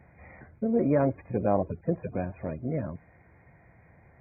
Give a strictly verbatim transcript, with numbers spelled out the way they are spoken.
Remember, young to develop a pincer graph right now.